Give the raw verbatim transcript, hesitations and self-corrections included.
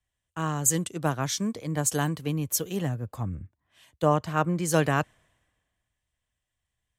A. sind überraschend in das Land Venezuela gekommen. Dort haben die Soldaten